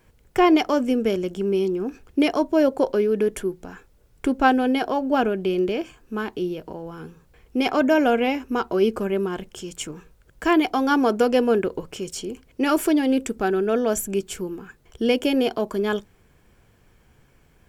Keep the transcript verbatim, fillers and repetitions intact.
Kane odhi mbele gi menyo, ne opoyo ko oyudo Tupa. Tupano ne ogwaro dende ma iye owang'. Ne odolore ma oikore mar kecho. Kane ong'amo dhoge mondo okechi, ne ofwenyo ni Tupano nolos gi chuma. Leke ne ok nyal